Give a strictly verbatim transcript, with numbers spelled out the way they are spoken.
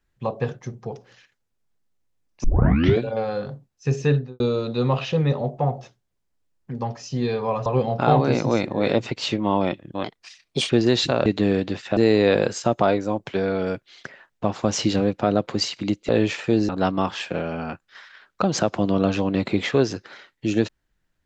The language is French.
de la perte du poids. Euh, c'est celle de, de marcher, mais en pente. Donc, si euh, voilà, ça rue en Ah pente, et ouais, si ouais, ouais, c'est. effectivement, ouais, ouais. Je faisais ça, et de, de faire euh, ça, par exemple, euh, parfois si j'avais pas la possibilité, euh, je faisais de la marche euh, comme ça pendant la journée, quelque chose. Je le